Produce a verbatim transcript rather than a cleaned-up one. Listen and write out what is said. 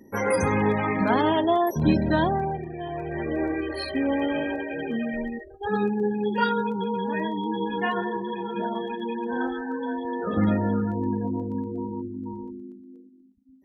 ma la chitarra dei suoi